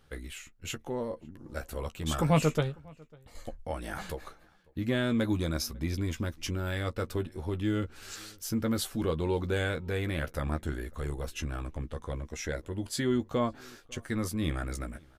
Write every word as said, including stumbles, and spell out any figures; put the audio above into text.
is. És akkor lett valaki és más. És akkor mondtad, hogy... Anyátok. Igen, meg ugyanezt a Disney is megcsinálja, tehát hogy, hogy szerintem ez fura dolog, de, de én értem, hát övék a jog, azt csinálnak, amit akarnak a saját produkciójukkal, csak én az nyilván ez nem